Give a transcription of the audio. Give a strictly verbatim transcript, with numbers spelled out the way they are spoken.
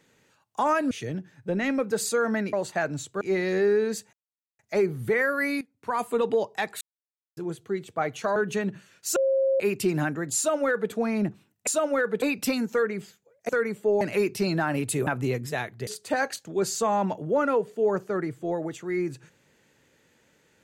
On mission, the name of the sermon Charles Haddon Spurgeon is A Very Profitable Exercise. It was preached by Charles eighteen hundred, somewhere between somewhere between eighteen thirty-four and eighteen ninety-two. I have the exact date. This text was Psalm one oh four thirty-four, which reads,